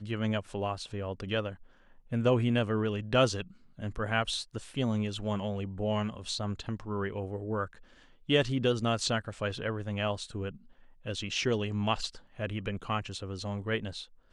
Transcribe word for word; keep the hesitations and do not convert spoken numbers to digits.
giving up philosophy altogether. And though he never really does it, and perhaps the feeling is one only born of some temporary overwork, yet he does not sacrifice everything else to it, as he surely must had he been conscious of his own greatness.